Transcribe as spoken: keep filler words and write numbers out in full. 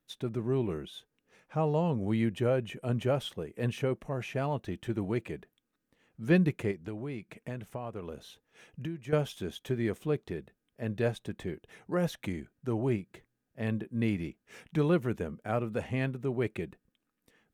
midst of the rulers? How long will you judge unjustly and show partiality to the wicked? Vindicate the weak and fatherless. Do justice to the afflicted and destitute. Rescue the weak and needy. Deliver them out of the hand of the wicked.